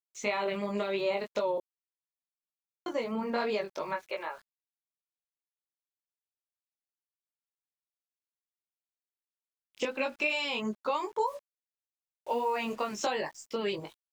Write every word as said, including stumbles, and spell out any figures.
sea de mundo abierto, de mundo abierto más que nada. Yo creo que en compu o en consolas, tú dime.